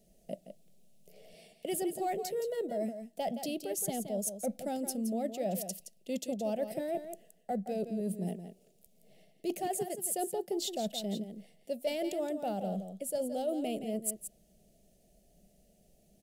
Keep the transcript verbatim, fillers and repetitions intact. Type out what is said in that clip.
It is important to remember that deeper samples are prone to more drift due to water current or boat movement. Because of its simple construction, the Van Doorn bottle is a low-maintenance